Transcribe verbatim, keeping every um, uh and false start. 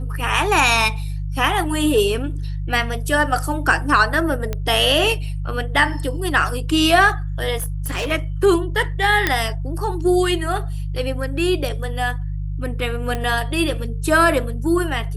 khá là khá là nguy hiểm, mà mình chơi mà không cẩn thận đó, mà mình té mà mình đâm trúng người nọ người kia á, rồi là xảy ra thương tích đó là cũng không vui nữa. Tại vì mình đi để mình à, mình mình à, đi để mình chơi để mình vui mà,